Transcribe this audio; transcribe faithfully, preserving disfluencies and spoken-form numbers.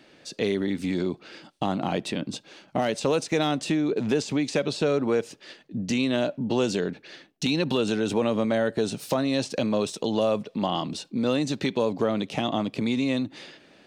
a review on iTunes. All right, so let's get on to this week's episode with Dina Blizzard. Dina Blizzard is one of America's funniest and most loved moms. Millions of people have grown to count on the comedian